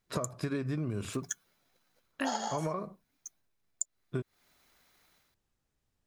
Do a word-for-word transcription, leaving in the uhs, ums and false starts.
takdir edilmiyorsun. Evet. Ama